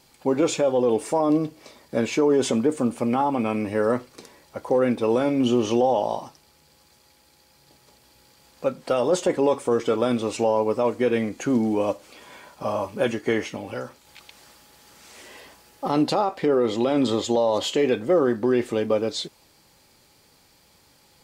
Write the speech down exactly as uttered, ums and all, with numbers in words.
We'll just have a little fun and show you some different phenomenon here according to Lenz's law. But uh, let's take a look first at Lenz's law without getting too uh, uh, educational here. On top here is Lenz's law, stated very briefly, but it's